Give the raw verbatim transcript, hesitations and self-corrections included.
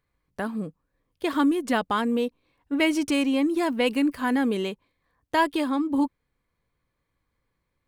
ہوں کہ ہمیں جاپان میں ویجیٹیرین یا ویگن کھانا ملے تاکہ ہم بھوک